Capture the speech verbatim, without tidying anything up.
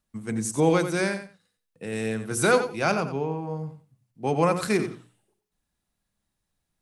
ונסגור את זה, וזהו, יאללה, בוא, בוא, בוא נתחיל.